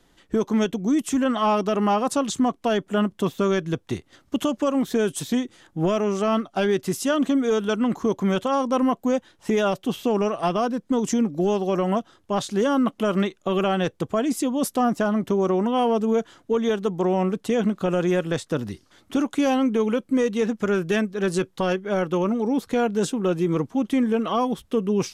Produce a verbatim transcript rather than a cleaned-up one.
hökümeti güýç bilen agdarmaga çalışmakda aýplanyp tutsak edilipdi. Bu toparyň sözçüsi Varujan Avetisyan kim özleriniň hökümeti agdarmak we syýasy tutsaglar azad etmek üçin gozgolany başlaýanlyklaryny ygran etdi. Polisiýa bu stansiýanyň töweregini gawady we ol ýerde bronly tehnikalar ýerleşdirdi. Türkiýanyň döwlet mediýasy prezident Recep Tayyip Erdoganyň Rus kardeşi Vladimir Putin bilen awgustda duş